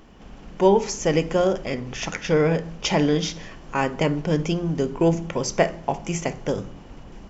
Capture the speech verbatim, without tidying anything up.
both cyclical and structural challenges are dampening the growth prospects of this sector